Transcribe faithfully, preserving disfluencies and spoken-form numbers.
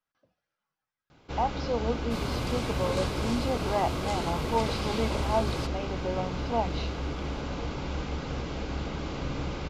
Absolutely despicable that injured rat men are forced to live in houses made of their own flesh.